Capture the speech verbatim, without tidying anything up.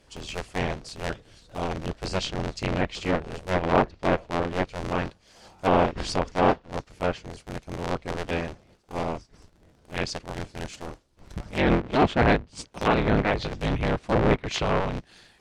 which is your fans, your um, your position on the team next year. There's we have a lot to play for. You have to remind uh, yourself that we're professionals. We're going to come to work every day, and uh, like I said, we're going to finish strong. And you also had a lot of young guys that have been here for a week or so, and